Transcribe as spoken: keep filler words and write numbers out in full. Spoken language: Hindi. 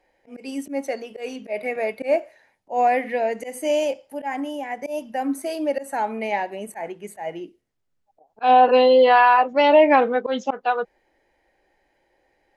मेमोरीज में चली गई बैठे बैठे। और जैसे पुरानी यादें एकदम से ही मेरे सामने आ गई सारी की सारी। अरे यार, मेरे घर में कोई छोटा